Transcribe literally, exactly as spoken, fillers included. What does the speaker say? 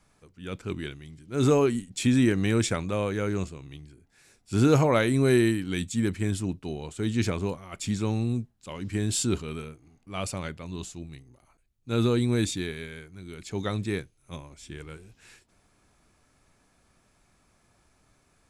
比较特别的名字。那时候其实也没有想到要用什么名字，只是后来因为累积的篇数多，所以就想说啊，其中找一篇适合的拉上来当做书名吧。那时候因为写那个邱刚健哦，写了